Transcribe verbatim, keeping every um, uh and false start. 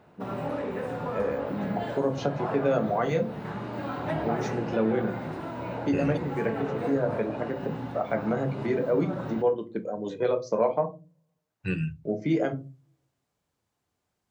آآ محفورة بشكل كده معيّن ومش متلونة، في أماكن بيركّزوا فيها في الحاجات اللي بتبقى حجمها كبير أوي، دي برضه بتبقى مُذهلة بصراحة، إمم. وفي أم